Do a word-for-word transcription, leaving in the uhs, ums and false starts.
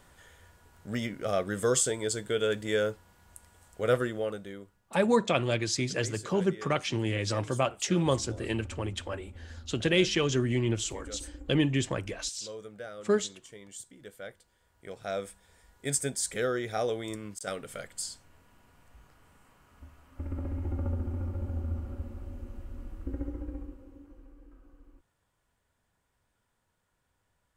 Re, uh, reversing is a good idea. Whatever you want to do. I worked on Legacies as the COVID production liaison for about two months at the end of twenty twenty. So today's show is a reunion of sorts. Let me introduce my guests. Slow them down. First, the change speed effect. You'll have instant scary Halloween sound effects.